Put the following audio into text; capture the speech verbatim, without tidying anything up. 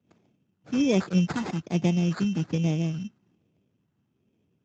He was in part organizing the funeral.